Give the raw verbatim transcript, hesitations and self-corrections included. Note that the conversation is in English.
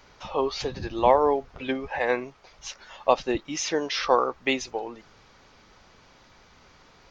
hosted the Laurel Blue Hens of the Eastern Shore Baseball League.